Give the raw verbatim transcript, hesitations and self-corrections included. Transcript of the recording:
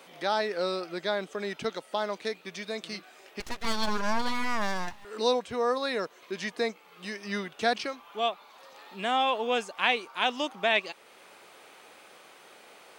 guy, uh, the guy in front of you took a final kick. Did you think he, he took it a little early, or a little too early, or did you think you you would catch him? Well, no, it was I. I looked back.